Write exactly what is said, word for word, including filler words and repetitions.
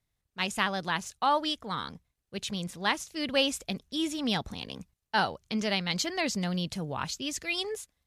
My salad lasts all week long, which means less food waste and easy meal planning. Oh, and did I mention there's no need to wash these greens?